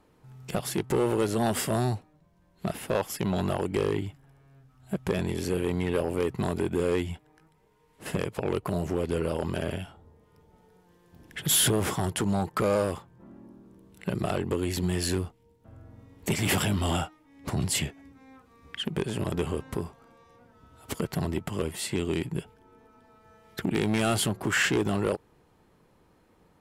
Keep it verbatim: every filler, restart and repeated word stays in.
Car ces pauvres enfants, ma force et mon orgueil, à peine ils avaient mis leurs vêtements de deuil, faits pour le convoi de leur mère. Je souffre en tout mon corps, le mal brise mes os. Délivrez-moi, bon Dieu, j'ai besoin de repos, après tant d'épreuves si rudes. Tous les miens sont couchés dans leur